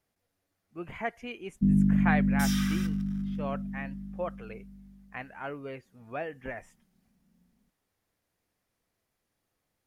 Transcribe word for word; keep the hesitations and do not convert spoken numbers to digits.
Bugatti is described as being short and portly, and always well dressed.